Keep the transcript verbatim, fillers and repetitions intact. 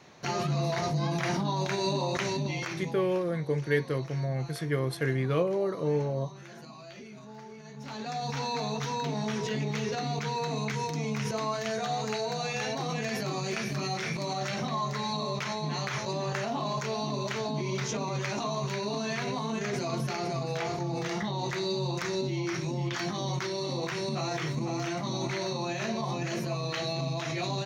Un poquito en concreto, como, qué sé yo, servidor o...